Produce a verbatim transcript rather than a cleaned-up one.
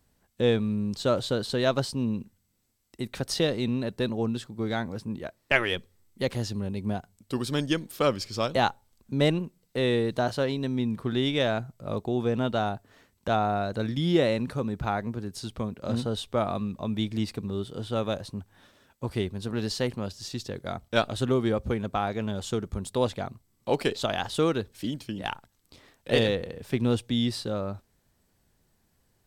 Øhm, så, så, så jeg var sådan et kvarter inden, at den runde skulle gå i gang, var sådan, jeg, jeg går hjem. Jeg kan simpelthen ikke mere. Du går simpelthen hjem, før vi skal sejle? Ja, men øh, der er så en af mine kollegaer og gode venner, der, der, der lige er ankommet i parken på det tidspunkt, og mm. så spørger, om, om vi ikke lige skal mødes. Og så var jeg sådan, okay, men så blev det sagt med os det sidste, jeg gør. Ja. Og så lå vi op på en af bakkerne og så det på en stor skærm. Okay. Så jeg så det. Fint, fint. Ja. Ja. Øh, fik noget at spise, og